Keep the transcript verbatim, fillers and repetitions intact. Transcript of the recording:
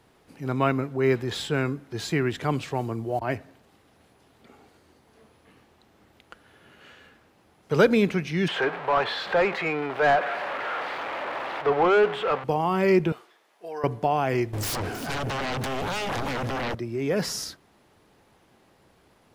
in a moment where this, um, this series comes from and why. But let me introduce it by stating that the words abide or abides, A B I D E S,